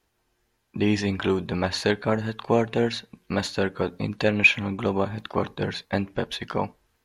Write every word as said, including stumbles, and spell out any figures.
These include the MasterCard headquarters, MasterCard International Global Headquarters, and PepsiCo.